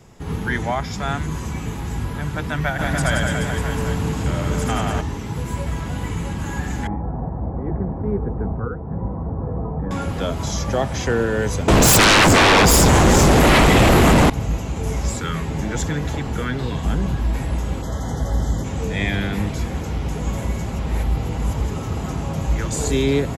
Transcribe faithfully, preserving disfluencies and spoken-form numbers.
rewash them, and put them back inside. Uh, you can see the diversity in the structures. And so I'm just going to keep going along. And you'll see